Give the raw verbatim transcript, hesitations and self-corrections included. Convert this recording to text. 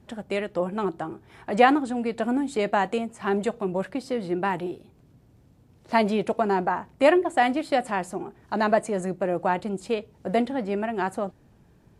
저들 도능당 아자나 중기 저는 셰바된 참족분 모르키시 진바리 산지 조건나바 대ರಂ가 산지시야 차송 아나바치가 즈버를 과진치 어던처 지머랑 아소